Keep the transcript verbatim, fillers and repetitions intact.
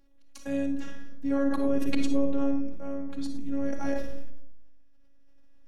And the article, I think, is well done because, um, you know, I, I